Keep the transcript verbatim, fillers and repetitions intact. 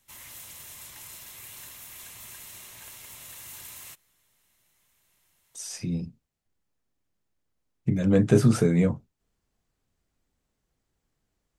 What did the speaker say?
Sí, finalmente sucedió.